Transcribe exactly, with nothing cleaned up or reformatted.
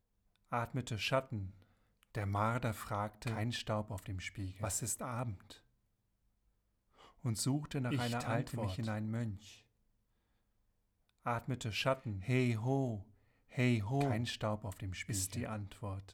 atmete Schatten. Der Marder fragte, kein Staub auf dem Spiegel, was ist Abend? Und suchte nach ich einer teilte Antwort. mich in einen Mönch. Atmete Schatten, hey ho, hey ho, kein Staub auf dem Spiegel, ist die Antwort.